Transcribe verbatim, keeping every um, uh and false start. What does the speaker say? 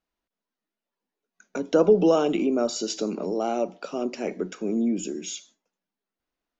A double-blind email system allowed contact between users.